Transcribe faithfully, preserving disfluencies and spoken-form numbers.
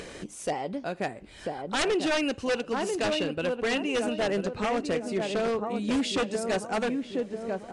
Said. Okay. Said. I'm okay. enjoying the political I'm discussion, the but political if Brandy isn't that into politics, your show, you should discuss other